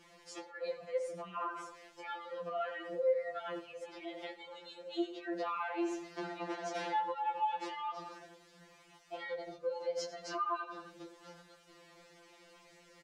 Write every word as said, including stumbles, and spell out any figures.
So bring this box down to the bottom where your knees again, and then when you meet your thighs, you can take that bottom box out and move it to the top.